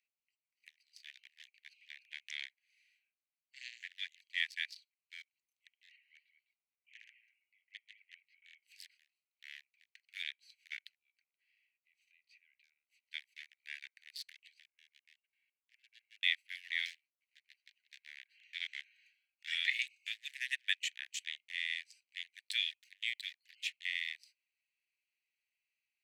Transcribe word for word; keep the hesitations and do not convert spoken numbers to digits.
Yes, yes. Mention actually is the, the dog, the new dog, which is